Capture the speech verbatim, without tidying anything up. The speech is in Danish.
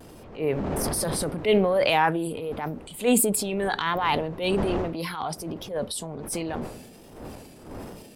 Så, så, så på den måde er vi, der de fleste i teamet arbejder med begge dele, men vi har også dedikerede personer til, om